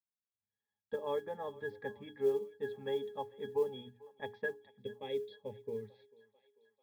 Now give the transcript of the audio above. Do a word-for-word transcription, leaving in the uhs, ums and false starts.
The organ of this cathedral is made of ebony, except the pipes, of course.